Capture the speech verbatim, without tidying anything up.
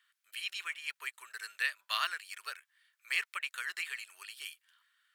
வீதி வழியே போய்க் கொண்டிருந்த பாலர் இருவர் மேற்படி கழுதைகளின் ஒலியை